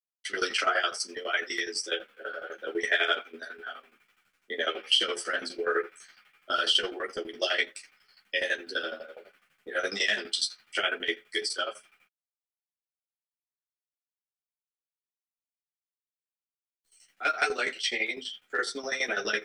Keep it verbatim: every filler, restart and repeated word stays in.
really try out some new ideas that uh, that we have, and then um, you know, show friends work, uh, show work that we like, and uh, you know, in the end, just try to make good stuff. I, I like change personally, and I like